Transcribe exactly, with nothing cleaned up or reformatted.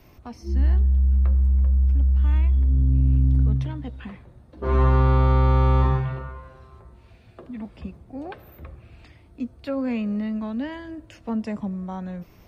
바스, 플룻 팔, 그리고 트럼펫 팔 이렇게 있고, 이쪽에 있는 거는 두 번째 건반을